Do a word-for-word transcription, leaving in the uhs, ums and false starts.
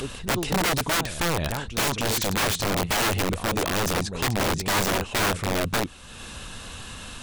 It kindled a great fire, doubtless to roast and devour him before the eyes of his comrades gathered horror from their boat.